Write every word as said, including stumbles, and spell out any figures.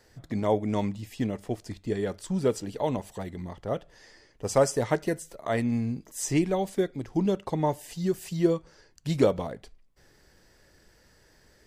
Genau genommen die vierhundertfünfzig, die er ja zusätzlich auch noch frei gemacht hat. Das heißt, er hat jetzt ein C-Laufwerk mit hundert Komma vierundvierzig Gigabyte.